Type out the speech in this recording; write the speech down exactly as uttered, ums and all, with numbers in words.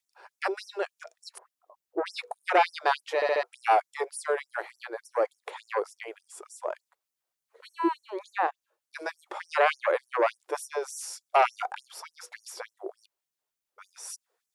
And then or you could I imagine, yeah, inserting your hand into, like, Kyle's anus is like Mm, yeah. and then you pull it out and you're like, "This is, uh, absolutely disgusting." This